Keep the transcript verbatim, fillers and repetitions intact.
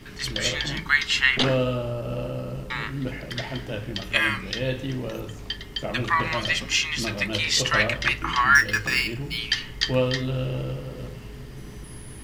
this machine's in great shape. The problem with this machine is that the keys strike a bit hard, that they